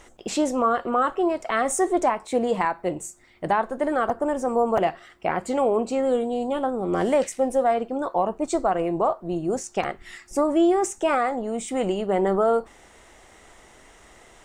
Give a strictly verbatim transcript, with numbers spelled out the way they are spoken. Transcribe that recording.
She's mar- marking it as if it actually happens. യഥാർത്ഥത്തിൽ നടക്കുന്നൊരു സംഭവം പോലെ ക്യാറ്റിന് ഓൺ ചെയ്ത് കഴിഞ്ഞ് കഴിഞ്ഞാൽ അത് നല്ല എക്സ്പെൻസീവ് ആയിരിക്കും എന്ന് ഉറപ്പിച്ച് പറയുമ്പോൾ we use can. So we use can usually whenever